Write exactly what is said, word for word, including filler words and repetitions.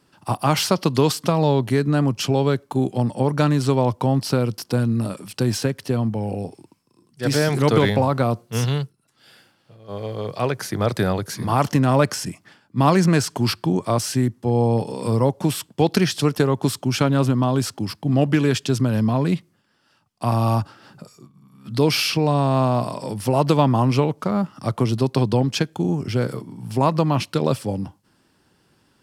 A až sa to dostalo k jednému človeku, on organizoval koncert, ten v tej sekte, on bol... Ja viem, robil ktorý. plagát. Uh-huh. Uh, Alexi, Martin Alexi. Martin Alexi. Mali sme skúšku, asi po roku, po tri štvrte roku skúšania sme mali skúšku. Mobily ešte sme nemali. A došla Vladová manželka, akože do toho domčeku, že Vlado, máš telefon.